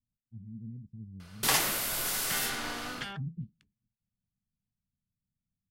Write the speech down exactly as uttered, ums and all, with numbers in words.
A hand grenade the size of a